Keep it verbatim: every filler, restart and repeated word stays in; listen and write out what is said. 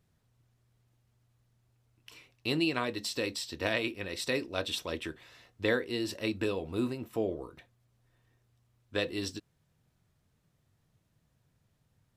In the United States today, in a state legislature, there is a bill moving forward that is